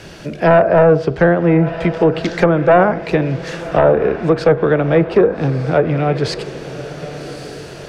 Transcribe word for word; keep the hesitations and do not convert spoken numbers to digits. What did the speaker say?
As apparently people keep coming back, and uh, it looks like we're going to make it, and uh, you know, I just